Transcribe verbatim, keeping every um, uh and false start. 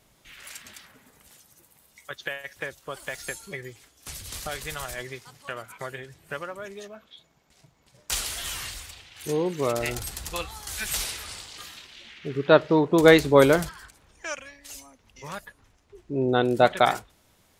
Watch backstep, watch backstep, exit. Oh, exit নহয়, exit. ৰবা, মই দেখিলো। ৰবা ৰবা exit ৰবা। ও বা। বল। দুটা two two guys boiler. What? Nandaka.